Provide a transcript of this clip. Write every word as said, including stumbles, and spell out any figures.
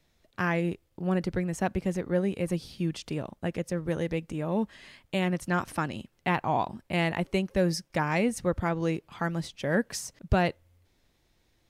I wanted to bring this up because it really is a huge deal. Like, it's a really big deal, and it's not funny at all. And I think those guys were probably harmless jerks, but